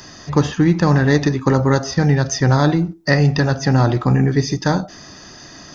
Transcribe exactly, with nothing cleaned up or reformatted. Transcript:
È costruita una rete di collaborazioni nazionali e internazionali con università